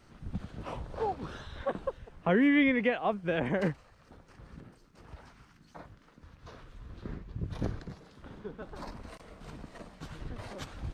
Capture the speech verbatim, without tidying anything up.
How are you even gonna get up there?